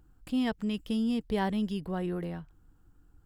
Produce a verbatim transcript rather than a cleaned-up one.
दुखें अपने केइयें प्यारें गी गोआई ओड़ेआ।